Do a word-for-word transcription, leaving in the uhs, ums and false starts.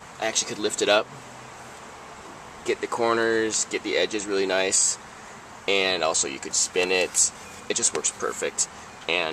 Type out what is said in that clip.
I actually could lift it up, get the corners, get the edges really nice, and also you could spin it. It just works perfect. And